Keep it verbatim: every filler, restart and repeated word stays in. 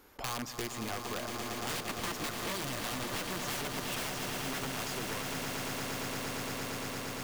Palms facing out grip. I like to place my front hand on the left hand side of the chest, where the muscle works.